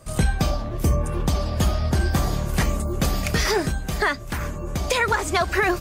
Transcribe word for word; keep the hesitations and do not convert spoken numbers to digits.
Huh. There was no proof.